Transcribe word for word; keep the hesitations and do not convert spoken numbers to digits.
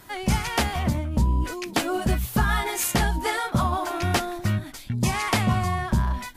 You're the finest of them all. Yeah.